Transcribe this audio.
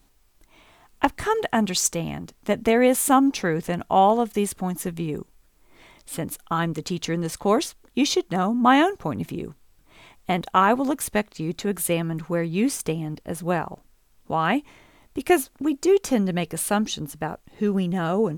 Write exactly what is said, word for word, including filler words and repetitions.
I've come to understand that there is some truth in all of these points of view. Since I'm the teacher in this course, you should know my own point of view. And I will expect you to examine where you stand as well. Why? Because we do tend to make assumptions about who we know and